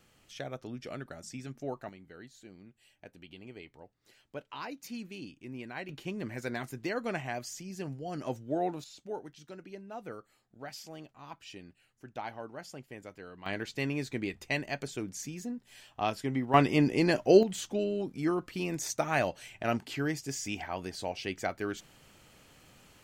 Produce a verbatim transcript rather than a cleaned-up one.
Shout out to Lucha Underground, Season four coming very soon at the beginning of April. But I T V in the United Kingdom has announced that they're going to have Season one of World of Sport, which is going to be another wrestling option for diehard wrestling fans out there. My understanding is it's going to be a ten-episode season. Uh, it's going to be run in, in an old-school European style, and I'm curious to see how this all shakes out. There is